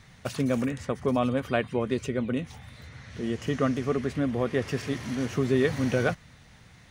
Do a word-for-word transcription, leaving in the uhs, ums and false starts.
Lasting company सबको मालूम है, फ्लाइट बहुत ही अच्छी कंपनी है। तो ये थ्री ट्वेंटी फोर रुपीज़ में बहुत ही अच्छे शूज़ है ये विंटर का।